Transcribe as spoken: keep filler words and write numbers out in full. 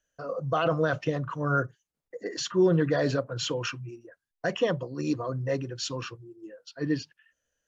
uh, bottom left-hand corner, schooling your guys up on social media. I can't believe how negative social media is. I just,